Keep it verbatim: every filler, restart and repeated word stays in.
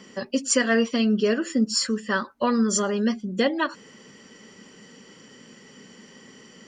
i d tiɣri taneggarut n tsuta ur neẓri ma tedder neɣ